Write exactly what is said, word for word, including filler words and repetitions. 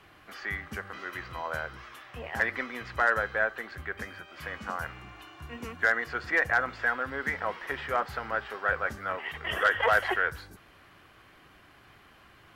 and see different movies and all that. Yeah. And you can be inspired by bad things and good things at the same time. Mm-hmm. Do you know what I mean? So see an Adam Sandler movie, and it'll piss you off so much you'll write like, you know, write five strips.